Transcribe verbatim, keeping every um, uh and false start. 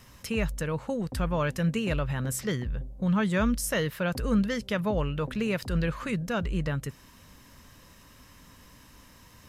Teter och hot har varit en del av hennes liv. Hon har gömt sig för att undvika våld och levt under skyddad identitet.